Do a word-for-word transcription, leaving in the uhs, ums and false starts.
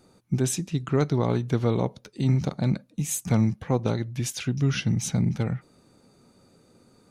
The city gradually developed into an eastern product distribution center.